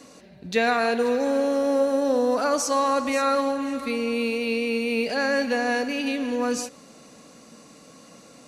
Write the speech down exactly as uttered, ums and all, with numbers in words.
جعلوا أصابعهم في آذانهم